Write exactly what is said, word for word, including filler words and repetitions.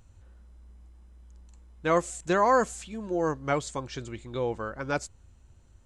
Now, if there are a few more mouse functions we can go over, and that's